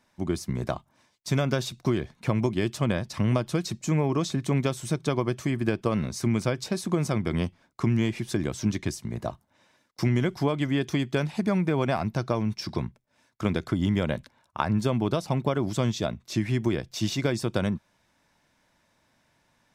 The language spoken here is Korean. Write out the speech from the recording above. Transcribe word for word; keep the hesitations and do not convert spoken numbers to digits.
보겠습니다. 지난달 십구 일 경북 예천에 장마철 집중호우로 실종자 수색 작업에 투입이 됐던 스무 살 최수근 상병이 급류에 휩쓸려 순직했습니다. 국민을 구하기 위해 투입된 해병대원의 안타까운 죽음. 그런데 그 이면엔 안전보다 성과를 우선시한 지휘부의 지시가 있었다는